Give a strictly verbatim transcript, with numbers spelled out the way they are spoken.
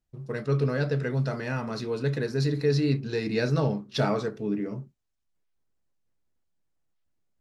Por ejemplo, tu novia te pregunta, ¿me amas? Y vos le querés decir que sí, le dirías no, chao, se pudrió.